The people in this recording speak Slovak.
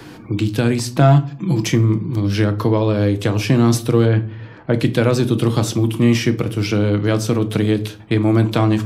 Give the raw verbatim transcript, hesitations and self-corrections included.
gitarista, učím žiakov, ale aj ďalšie nástroje. Aj keď teraz je to trocha smutnejšie, pretože viacero tried je momentálne v